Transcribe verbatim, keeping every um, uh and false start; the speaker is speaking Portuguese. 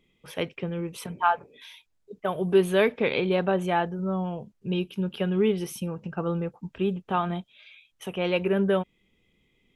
sai de Keanu Reeves sentado. Então, o Berserker, ele é baseado no, meio que no Keanu Reeves, assim, tem cabelo meio comprido e tal, né? Só que ele é grandão.